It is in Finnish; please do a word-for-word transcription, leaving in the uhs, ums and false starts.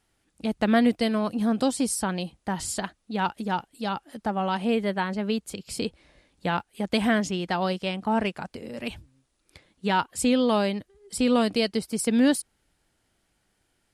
että mä nyt en ole ihan tosissani tässä ja, ja, ja tavallaan heitetään se vitsiksi ja, ja tehdään siitä oikein karikatyyri. Ja silloin, silloin tietysti se myös